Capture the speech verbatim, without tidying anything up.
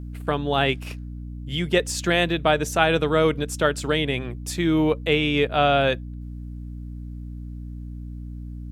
from like you get stranded by the side of the road and it starts raining to a uh